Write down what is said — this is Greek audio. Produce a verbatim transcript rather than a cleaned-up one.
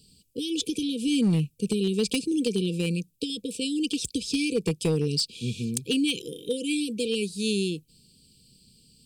Ο άλλος καταλαβαίνει, καταλαβαίνει και όχι μόνο καταλαβαίνει, το αποθεώνει και το χαίρεται κιόλας. Mm-hmm. Είναι ωραία ανταλλαγή